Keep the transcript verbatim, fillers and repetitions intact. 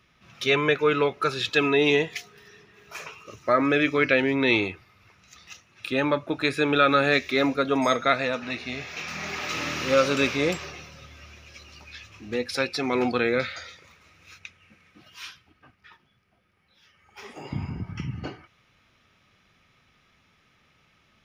केम में कोई लॉक का सिस्टम नहीं है, पाम में भी कोई टाइमिंग नहीं है। केम आपको कैसे मिलाना है, केम का जो मार्का है आप देखिए, यहाँ से देखिए बैक साइड से मालूम पड़ेगा।